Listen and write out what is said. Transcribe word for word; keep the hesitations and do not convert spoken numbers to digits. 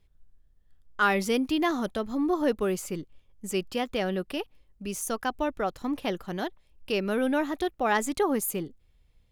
Argentina হতভম্ব হৈ পৰিছিল যেতিয়া তেওঁলোকে বিশ্বকাপৰ প্ৰথম খেলখনত কেমৰুনৰ হাতত পৰাজিত হৈছিল।